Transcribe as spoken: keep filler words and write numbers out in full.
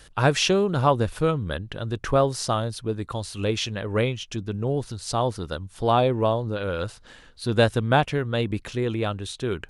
I have shown how the firmament and the twelve signs with the constellation arranged to the north and south of them fly round the earth, so that the matter may be clearly understood.